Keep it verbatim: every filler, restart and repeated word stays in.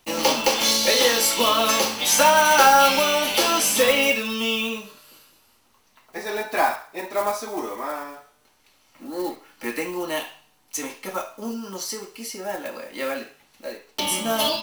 It's what someone to say to me. Esa es la entrada, entra más seguro, más... Uh, pero tengo una... Se me escapa un... no sé por qué se va la wea, ya vale, dale. It's not